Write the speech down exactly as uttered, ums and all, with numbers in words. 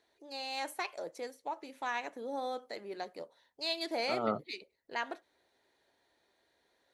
nghe sách ở trên Spotify các thứ hơn, tại vì là, kiểu, nghe như thế mình Ờ. có thể làm bất